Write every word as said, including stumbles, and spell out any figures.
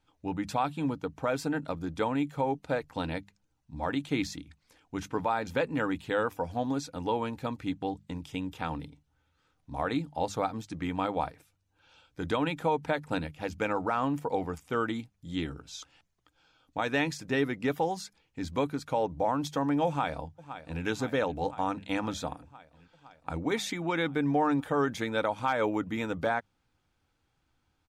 We'll be talking with the president of the Donegal Pet Clinic, Marty Casey, which provides veterinary care for homeless and low-income people in King County. Marty also happens to be my wife. The Donegal Pet Clinic has been around for over thirty years. My thanks to David Giffels. His book is called Barnstorming Ohio, and it is available on Amazon. I wish he would have been more encouraging that Ohio would be in the back